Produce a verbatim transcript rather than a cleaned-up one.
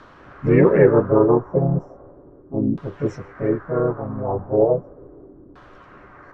Do you ever doodle things on a piece of paper when you are bored?